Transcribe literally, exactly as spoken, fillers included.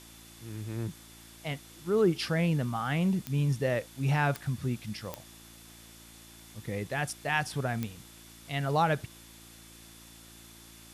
Mm-hmm. And really training the mind means that we have complete control. Okay, that's that's what I mean. And a lot of people